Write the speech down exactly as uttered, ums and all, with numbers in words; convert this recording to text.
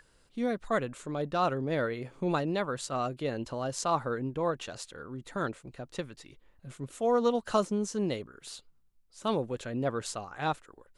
Here I parted from my daughter Mary, whom I never saw again till I saw her in Dorchester, returned from captivity, and from four little cousins and neighbors, some of which I never saw afterward.